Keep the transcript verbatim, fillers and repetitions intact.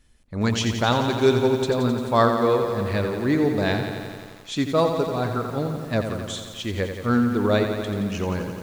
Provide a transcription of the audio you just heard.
And when she found a good hotel in Fargo and had a real bath, she felt that by her own efforts she had earned the right to enjoy it.